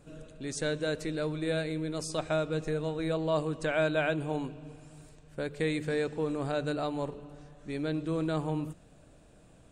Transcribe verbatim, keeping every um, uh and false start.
لسادات الأولياء من الصحابة رضي الله تعالى عنهم، فكيف يكون هذا الأمر بمن دونهم؟